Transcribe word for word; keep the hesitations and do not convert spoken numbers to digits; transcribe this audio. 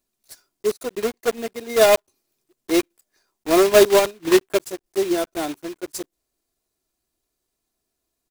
इसको डिलीट करने के लिए आप एक वन बाई वन डिलीट कर सकते हैं, यहाँ पे अनफ्रेंड कर सकते हैं।